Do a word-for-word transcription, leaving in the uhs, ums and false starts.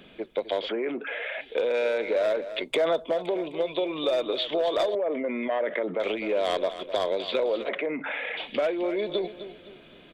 التفاصيل. كانت منذ منذ الأسبوع الأول من المعركة البرية على قطاع غزة، ولكن ما يريده